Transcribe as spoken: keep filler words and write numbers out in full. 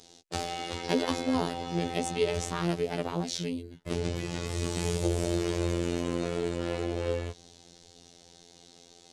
الأخبار من إس بي إس عربي أربعة وعشرين.